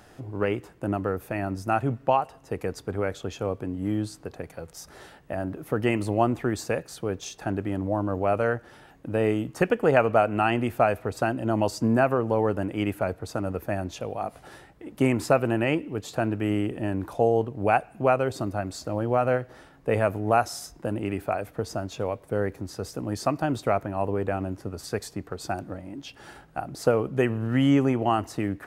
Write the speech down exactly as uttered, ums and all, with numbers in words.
rate the number of fans, not who bought tickets, but who actually show up and use the tickets. And for games one through six, which tend to be in warmer weather, they typically have about ninety-five percent and almost never lower than eighty-five percent of the fans show up. Games seven and eight, which tend to be in cold, wet weather, sometimes snowy weather, they have less than eighty-five percent show up very consistently, sometimes dropping all the way down into the sixty percent range. Um, so they really want to